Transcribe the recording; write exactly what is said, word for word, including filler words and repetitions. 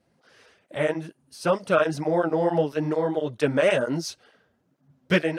and sometimes more normal than normal demands, but an